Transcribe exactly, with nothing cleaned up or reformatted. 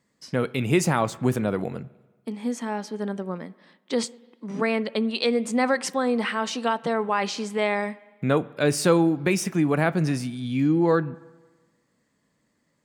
No, in his house with another woman. In his house with another woman. Just random, and, and it's never explained how she got there, why she's there. Nope. Uh, so basically what happens is you are